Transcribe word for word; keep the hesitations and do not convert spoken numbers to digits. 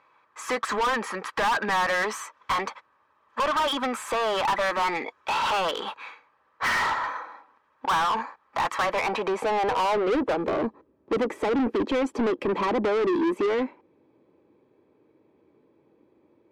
six one since that matters. And what do I even say other than, hey? Well, that's why they're introducing an all-new Bumble, with exciting features to make compatibility easier